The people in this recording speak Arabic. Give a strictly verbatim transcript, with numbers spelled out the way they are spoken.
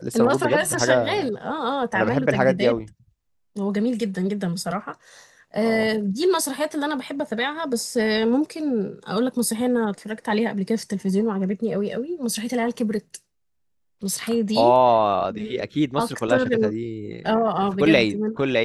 لسه موجود المسرح بجد لسه حاجه. شغال، اه اه انا اتعمل له بحب الحاجات دي تجديدات. قوي. هو جميل جدا جدا بصراحة. اه. آه، دي المسرحيات اللي انا بحب اتابعها. بس آه، ممكن اقول لك مسرحية انا اتفرجت عليها قبل كده في التلفزيون وعجبتني قوي قوي، مسرحية العيال كبرت. المسرحية دي اه دي من اكيد مصر كلها اكتر. شافتها دي. اه اه في كل بجد عيد، من كل